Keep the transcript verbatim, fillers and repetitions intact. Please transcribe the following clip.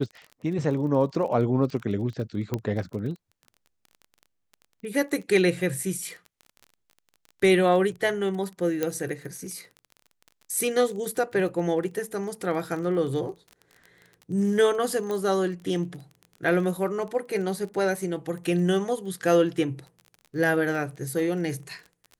Entonces, ¿tienes algún otro o algún otro que le guste a tu hijo que hagas con él? Fíjate que el ejercicio, pero ahorita no hemos podido hacer ejercicio. Sí nos gusta, pero como ahorita estamos trabajando los dos, no nos hemos dado el tiempo. A lo mejor no porque no se pueda, sino porque no hemos buscado el tiempo. La verdad, te soy honesta.